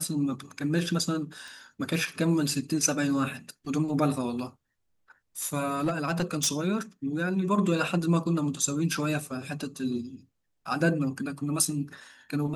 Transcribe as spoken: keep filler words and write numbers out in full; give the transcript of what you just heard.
مثلا ما بتكملش مثلا، ما كانش تكمل ستين سبعين واحد بدون مبالغة والله. فلا العدد كان صغير، ويعني برضه إلى حد ما كنا متساويين شوية في حتة ال- عددنا وكده. كنا مثلا كانوا